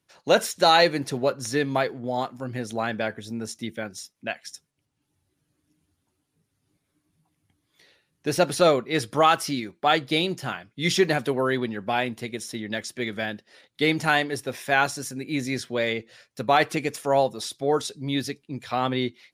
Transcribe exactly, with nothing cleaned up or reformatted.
Let's dive into what Zim might want from his linebackers in this defense next. This episode is brought to you by Game Time. You shouldn't have to worry when you're buying tickets to your next big event. Game Time is the fastest and the easiest way to buy tickets for all the sports, music, and comedy